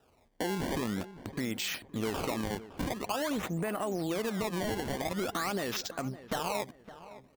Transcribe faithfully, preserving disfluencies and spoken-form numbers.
open reach this summer. I've always been a little bit negative, I'll be honest, about